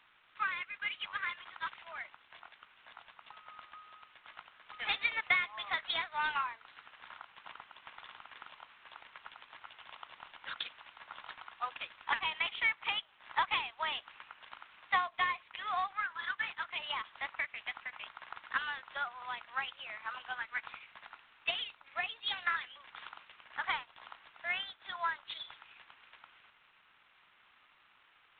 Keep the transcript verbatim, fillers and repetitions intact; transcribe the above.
Come on, everybody get behind me because I'll fort. He's in the back because he has long arms. Okay. Okay. Okay, make sure Pig... Okay, wait. So, guys, scoot over a little bit. Okay, yeah, that's perfect. That's perfect. I'm going to go, like, right here. I'm going to go, like, right... Daisy, Razy or not, move. Okay. Three, two, one, cheese.